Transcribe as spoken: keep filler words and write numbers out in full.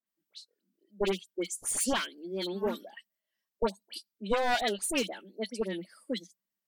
brittisk slang genomgående. Och jag älskar ju den. Jag tycker den är skit